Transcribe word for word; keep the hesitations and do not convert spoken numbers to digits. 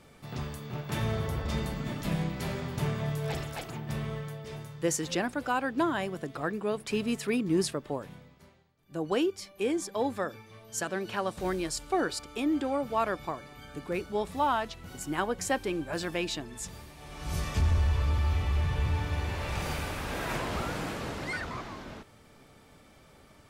This is Jennifer Goddard-Nye with the Garden Grove T V three News Report. The wait is over. Southern California's first indoor water park, the Great Wolf Lodge, is now accepting reservations.